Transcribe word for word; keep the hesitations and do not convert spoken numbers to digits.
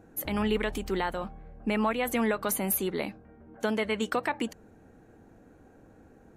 en un libro titulado Memorias de un loco sensible, donde dedicó capítulos